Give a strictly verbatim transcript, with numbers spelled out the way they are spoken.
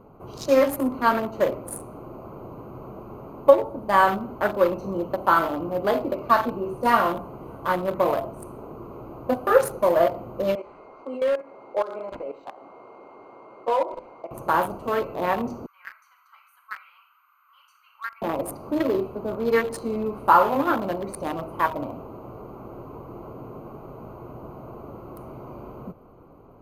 share some common traits. Both of them are going to need the following. I'd like you to copy these down on your bullets. The first bullet is clear organization. Both expository and narrative types of writing need to be organized clearly for the reader to follow along and understand what's happening.